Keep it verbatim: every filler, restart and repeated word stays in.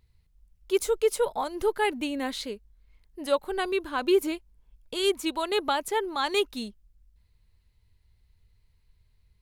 কিছু কিছু অন্ধকার দিন আসে যখন আমি ভাবি যে এই জীবনে বাঁচার মানে কী?